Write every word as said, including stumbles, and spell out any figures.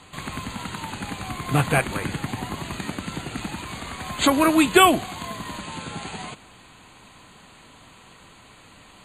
Not that way. So what do we do?